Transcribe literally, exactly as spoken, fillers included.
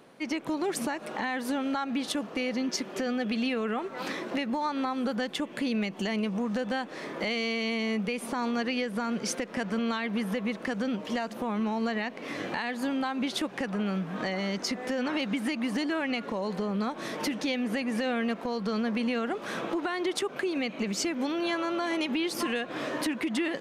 Gelecek olursak Erzurum'dan birçok değerin çıktığını biliyorum ve bu anlamda da çok kıymetli. Hani burada da e, destanları yazan işte kadınlar, biz de bir kadın platformu olarak Erzurum'dan birçok kadının e, çıktığını ve bize güzel örnek olduğunu, Türkiye'mize güzel örnek olduğunu biliyorum. Bu bence çok kıymetli bir şey. Bunun yanında hani bir sürü türkücü